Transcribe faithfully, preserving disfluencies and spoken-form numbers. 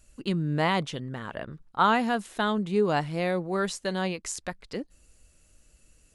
Imagine, madam, I have found you a hair worse than I expected.